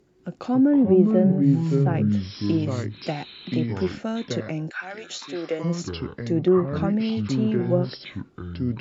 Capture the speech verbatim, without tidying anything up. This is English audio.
A common reason cited is that they prefer to encourage students to do community work